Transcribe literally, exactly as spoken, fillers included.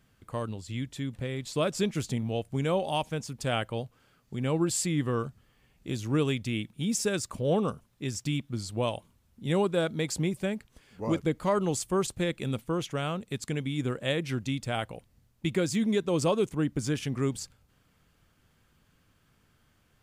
the Cardinals YouTube page. So that's interesting, Wolf. We know offensive tackle. We know receiver is really deep. He says corner is deep as well. You know what that makes me think? What? With the Cardinals' first pick in the first round, it's going to be either edge or D-tackle because you can get those other three position groups